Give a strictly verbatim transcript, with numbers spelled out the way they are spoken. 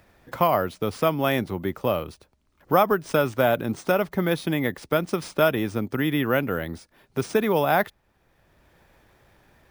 cars, though some lanes will be closed. Roberts says that instead of commissioning expensive studies and three D renderings, the city will actually